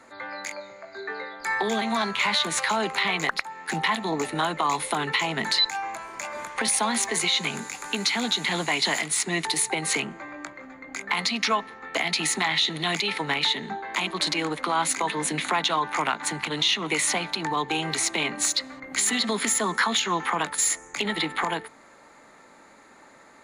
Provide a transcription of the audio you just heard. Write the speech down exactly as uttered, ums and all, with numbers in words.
All-in-one cashless code payment, compatible with mobile phone payment. Precise positioning, intelligent elevator and smooth dispensing. Anti-drop, anti-smash and no deformation, able to deal with glass bottles and fragile products and can ensure their safety while being dispensed. Suitable for sell cultural products, innovative products.